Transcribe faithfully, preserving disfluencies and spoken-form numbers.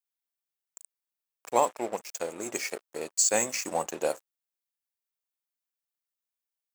Clark launched her leadership bid saying she wanted a